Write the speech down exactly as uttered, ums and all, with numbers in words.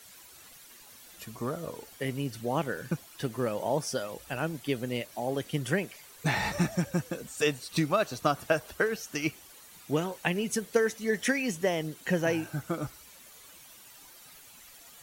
to grow. It needs water to grow also, and I'm giving it all it can drink. it's, it's too much. It's not that thirsty. Well, I need some thirstier trees then, because I...